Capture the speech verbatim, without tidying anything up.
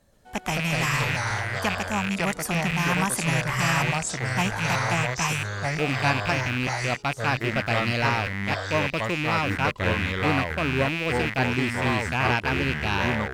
ปัจจัยในลาวจำปาทองมีบทสนทนามาเสนอทางในอันดับต่อไปองค์การพันธมิตรเพื่อประชาธิปไตยในลาวจัดกองประชุมลาวสากลที่นครหลวงวอชิงตันดีซีสหรัฐอเมริกา